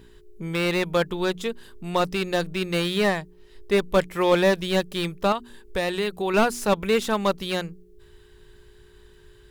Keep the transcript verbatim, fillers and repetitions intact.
मेरे बटुए च मती नगदी नेईं ऐ ते पैट्रोलै दियां कीमतां पैह्‌लें कोला सभनें शा मतियां न।